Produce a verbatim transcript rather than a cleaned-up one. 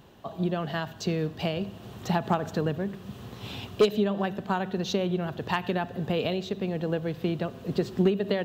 You don't have to pay to have products delivered. If you don't like the product or the shade, you don't have to pack it up and pay any shipping or delivery fee. Don't, just leave it there.